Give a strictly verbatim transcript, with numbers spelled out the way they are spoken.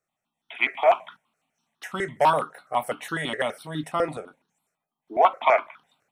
Tree bark? Tree bark off a tree. I got three tons of it. What bark?